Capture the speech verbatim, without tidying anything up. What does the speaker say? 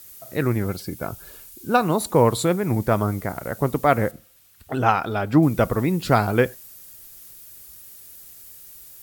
e l'università. L'anno scorso è venuta a mancare. A quanto pare la, la giunta provinciale